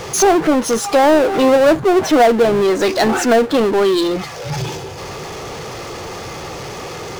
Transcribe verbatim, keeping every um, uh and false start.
San Francisco, we were listening to reggae music and smoking weed.